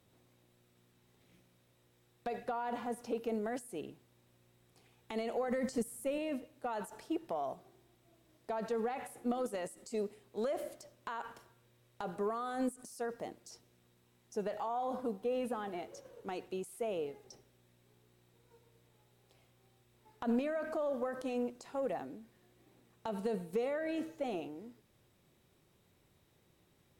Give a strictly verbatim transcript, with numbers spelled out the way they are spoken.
But God has taken mercy. And in order to save God's people, God directs Moses to lift up a bronze serpent so that all who gaze on it might be saved. A miracle-working totem of the very thing